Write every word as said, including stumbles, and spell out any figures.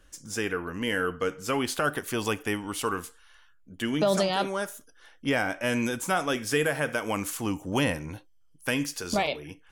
Zeta Ramir, but Zoe Stark, it feels like they were sort of doing Building something up. with. Yeah, and it's not like Zeta had that one fluke win, thanks to Zoe. Right.